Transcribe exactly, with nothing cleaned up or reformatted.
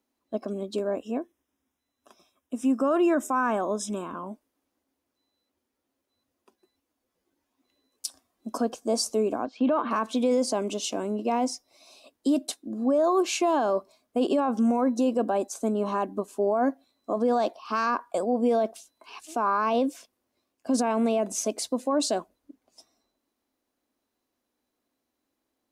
like I'm going to do right here. If you go to your files now, and click this three dots. You don't have to do this, I'm just showing you guys. It will show that you have more gigabytes than you had before. It'll be like half, it will be like five, because I only had six before, so